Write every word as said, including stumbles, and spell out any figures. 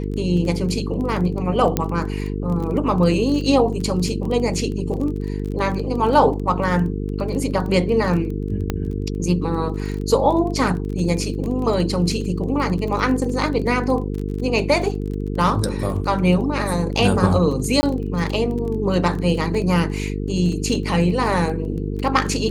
thì nhà chồng chị cũng làm những cái món lẩu, hoặc là uh, lúc mà mới yêu thì chồng chị cũng lên nhà chị thì cũng làm những cái món lẩu, hoặc là có những dịp đặc biệt như là dịp uh, giỗ chạp thì nhà chị cũng mời chồng chị thì cũng là những cái món ăn dân dã Việt Nam thôi, như ngày Tết ấy đó. Dạ, còn nếu mà em dạ, mà vâng. ở riêng mà em mời bạn bè gái về nhà thì chị thấy là các bạn chị